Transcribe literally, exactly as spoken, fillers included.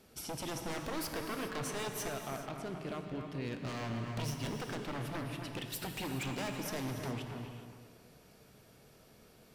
Интересный вопрос, который касается а, оценки работы а, президента, который вновь теперь вступил уже, да, официально в должность.